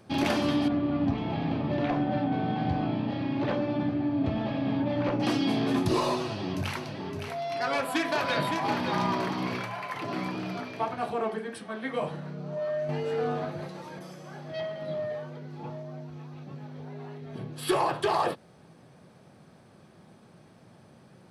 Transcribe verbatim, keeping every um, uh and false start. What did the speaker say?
Καλώς ήρθατε, ήρθατε. Πάμε να χοροπηδήξουμε λίγο. Σωτός!